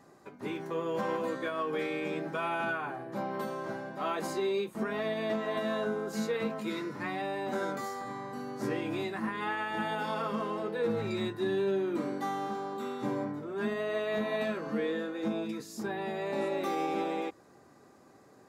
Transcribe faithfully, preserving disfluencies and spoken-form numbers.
The people going by, I see friends shaking hands, singing how do you do. They're really saying